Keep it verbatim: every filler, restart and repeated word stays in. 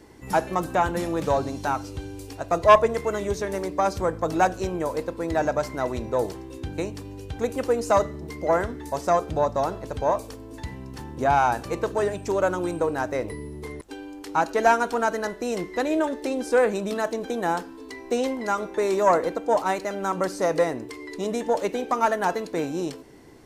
at magkano yung withholding tax. At pag open nyo po ng username and password, pag login nyo, ito po yung lalabas na window. Okay? Click nyo po yung south form o south button. Ito po. Yan. Ito po yung itsura ng window natin. At kailangan po natin ng T I N. Kaninong T I N, sir? Hindi natin T I N, ha? T I N ng payor. Ito po, item number seven. Hindi po, ito yung pangalan natin, payee.